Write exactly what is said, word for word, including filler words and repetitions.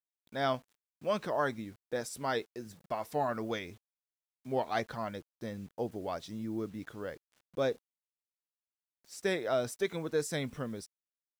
Now, one could argue that Smite is by far and away more iconic than Overwatch, and you would be correct. But stay uh, sticking with that same premise,